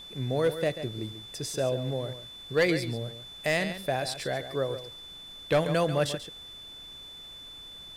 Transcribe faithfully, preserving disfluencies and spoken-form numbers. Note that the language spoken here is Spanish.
more effectively to sell more, raise more, and fast-track growth. Don't know much